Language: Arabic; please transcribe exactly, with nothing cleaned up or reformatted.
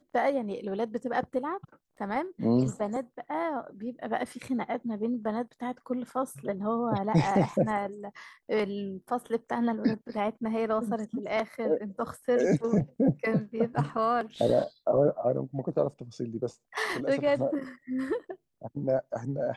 بقى يعني الولاد بتبقى بتلعب، تمام. مم. البنات بقى بيبقى بقى في خناقات ما بين البنات بتاعت كل فصل، اللي هو لا احنا ال- الفصل بتاعنا الولاد بتاعتنا هي اللي وصلت للآخر، انتوا خسرتوا. كان بيبقى حوار. انا انا أنا ما كنت اعرف التفاصيل دي، بس للاسف بجد. احنا احنا احنا